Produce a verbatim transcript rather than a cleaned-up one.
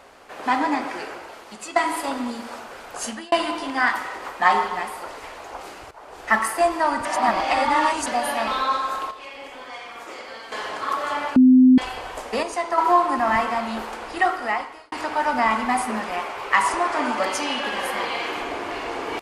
まもなくいちばん線に渋谷行きが参ります。白線の内側へお願いください。電車とホームの間に広く空いているところがありますので、足元にご注意ください。